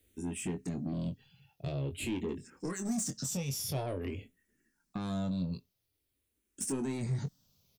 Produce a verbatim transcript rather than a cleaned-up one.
the shit that we uh, cheated, or at least say sorry. Um, so they